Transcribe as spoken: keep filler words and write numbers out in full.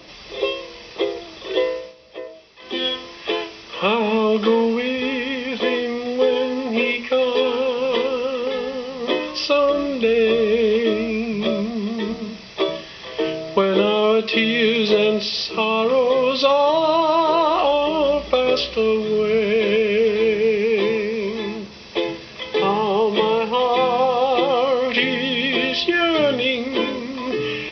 I'll go with him when he comes someday, when our tears and sorrows are all passed away. How my heart is yearning